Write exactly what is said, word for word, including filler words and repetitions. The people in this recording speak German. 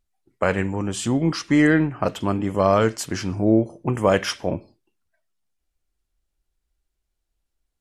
Bei den Bundesjugendspielen hat man die Wahl zwischen Hoch- und Weitsprung.